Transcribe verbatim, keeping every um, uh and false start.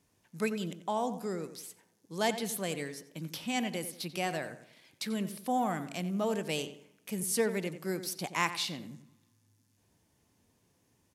bringing all groups, legislators, and candidates together to inform and motivate conservative groups to action.